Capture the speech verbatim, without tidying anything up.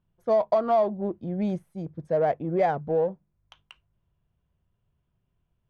So ọnụọgụ iri isii pụtara iri abụọ.